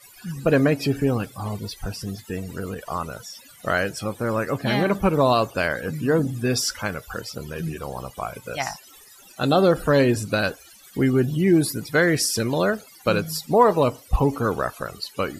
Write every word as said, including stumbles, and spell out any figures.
but it makes you feel like, oh, this person's being really honest, right? So if they're like, okay, yeah. I'm going to put it all out there. If you're this kind of person, maybe you don't want to buy this. Yeah. Another phrase that we would use that's very similar, but it's more of a poker reference, but